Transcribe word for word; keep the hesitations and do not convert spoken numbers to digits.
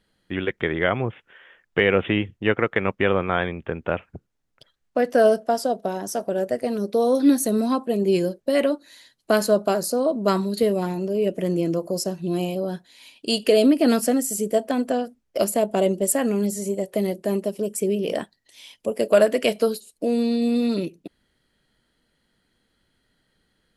posible que digamos, pero sí, yo creo que no pierdo nada en intentar. Pues todo es paso a paso. Acuérdate que no todos nacemos aprendidos, pero paso a paso vamos llevando y aprendiendo cosas nuevas. Y créeme que no se necesita tanta, o sea, para empezar, no necesitas tener tanta flexibilidad. Porque acuérdate que esto es un,